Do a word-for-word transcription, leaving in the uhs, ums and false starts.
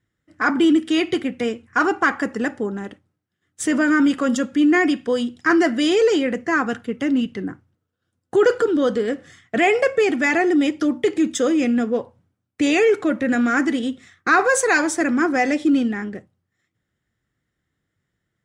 அப்படின்னு கேட்டுக்கிட்டே அவ பக்கத்துல போனார். சிவகாமி கொஞ்சம் பின்னாடி போய் அந்த வேலை எடுத்து அவர்கிட்ட நீட்டினான். கொடுக்கும்போது ரெண்டு பேர் விரலுமே தொட்டுக்கிச்சோ என்னவோ, தேள் கொட்டுன மாதிரி அவசர அவசரமா விலகி நின்னாங்க.